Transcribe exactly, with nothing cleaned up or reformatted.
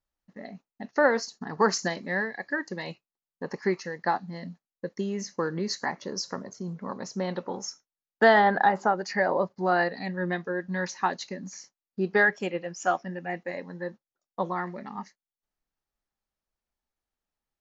At first, my worst nightmare occurred to me, that the creature had gotten in, but these were new scratches from its enormous mandibles. Then I saw the trail of blood and remembered Nurse Hodgkins. He barricaded himself into medbay when the alarm went off.